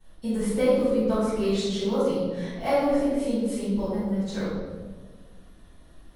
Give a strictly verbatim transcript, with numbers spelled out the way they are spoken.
In the state of intoxication she was in, everything seemed simple and natural.